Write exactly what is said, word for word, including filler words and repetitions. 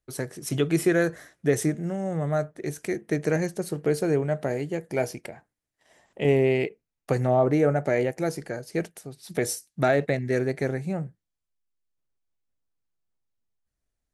O sea, si yo quisiera decir, no, mamá, es que te traje esta sorpresa de una paella clásica, eh, pues no habría una paella clásica, ¿cierto? Pues va a depender de qué región.